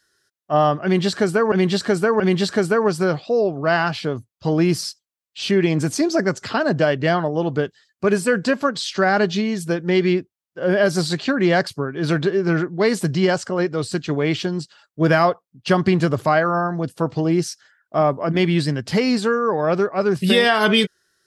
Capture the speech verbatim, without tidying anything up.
Um, I mean, just because there were, I mean, just because there were, I mean, just because there was the whole rash of police shootings, it seems like that's kind of died down a little bit. But is there different strategies that maybe, uh, as a security expert, is there, is there ways to de-escalate those situations without jumping to the firearm with for police? Uh, maybe using the taser or other other things? Yeah, I mean,